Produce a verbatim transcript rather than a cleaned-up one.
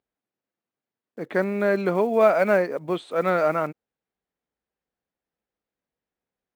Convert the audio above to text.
كان اللي هو أنا بُص، أنا أنا عن